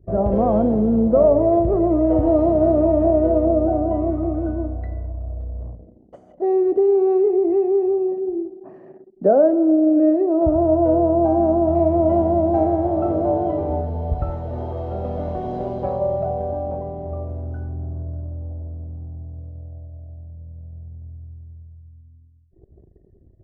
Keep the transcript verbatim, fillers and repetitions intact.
Zaman doğru sevdiğim dönmüyor.